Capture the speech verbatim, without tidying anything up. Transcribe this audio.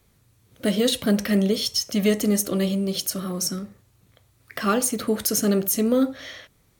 Bei Hirsch brennt kein Licht, die Wirtin ist ohnehin nicht zu Hause. Karl sieht hoch zu seinem Zimmer,